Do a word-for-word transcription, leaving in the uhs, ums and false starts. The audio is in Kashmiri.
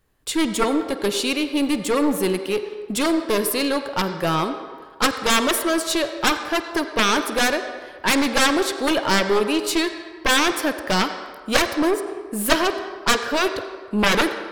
چھُ جۆم تہٕ کٔشیٖرِ ہٕنٛدِ جۆم ضِلعہٕ کہِ جۆم تحصیٖلُک اکھ گام اَتھ گامَس منٛز چھِ اکھ ہتھ تہٕ پانٛژھ گَرٕ اَمہِ گامٕچ کُل آبٲدی چھِ پانٛژھ ہتھ کاہ یَتھ منٛز زٕ ہتھ اکہٲٹھ مرد